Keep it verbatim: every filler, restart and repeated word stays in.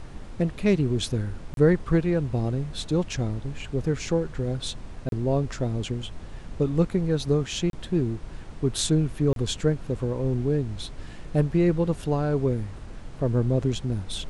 And Katy was there, very pretty and bonny, still childish, with her short dress and long trousers, but looking as though she, too, would soon feel the strength of her own wings, and be able to fly away from her mother's nest.